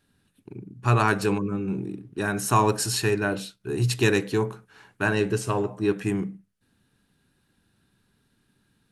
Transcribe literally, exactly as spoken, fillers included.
Para harcamanın, yani sağlıksız şeyler e, hiç gerek yok. Ben evde sağlıklı yapayım